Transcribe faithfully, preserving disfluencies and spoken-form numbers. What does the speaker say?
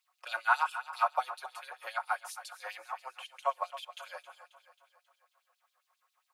Danach arbeitete er als Trainer und Torwarttrainer.